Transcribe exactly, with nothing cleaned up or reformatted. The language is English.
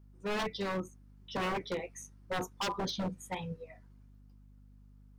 Virgil's "Georgics" was published in the same year.